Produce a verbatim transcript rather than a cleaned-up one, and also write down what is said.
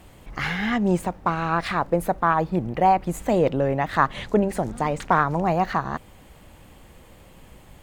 มีสปาค่ะเป็นสปาหินแร่พิเศษเลยนะคะคุณนิ้งสนใจสปาบ้างไหมอะคะ